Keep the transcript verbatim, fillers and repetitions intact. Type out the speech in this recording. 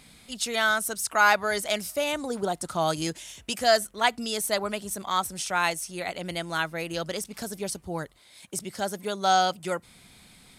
Patreon subscribers and family, we like to call you, because like Mia said, we're making some awesome strides here at M and M Live Radio, but it's because of your support. It's because of your love, your